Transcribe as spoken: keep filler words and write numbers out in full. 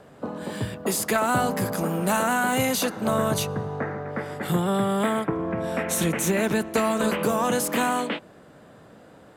Искал, как луна ищет ночь, а-а-а, среди бетонных гор искал.